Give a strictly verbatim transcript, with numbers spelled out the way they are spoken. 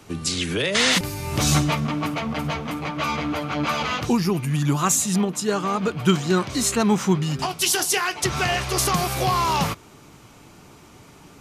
D'hiver. Aujourd'hui, le racisme anti-arabe devient islamophobie. Antisocial, tu perds ton sang-froid.